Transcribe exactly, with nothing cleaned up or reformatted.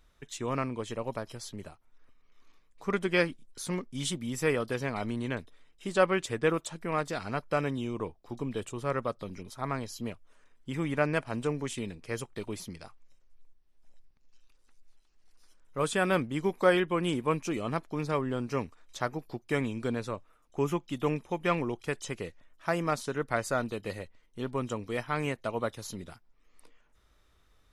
지원하는 것이라고 밝혔습니다. 쿠르드계 이십이 세 여대생 아미니는 히잡을 제대로 착용하지 않았다는 이유로 구금돼 조사를 받던 중 사망했으며 이후 이란 내 반정부 시위는 계속되고 있습니다. 러시아는 미국과 일본이 이번 주 연합군사훈련 중 자국 국경 인근에서 고속기동 포병 로켓 체계 하이마스를 발사한 데 대해 일본 정부에 항의했다고 밝혔습니다.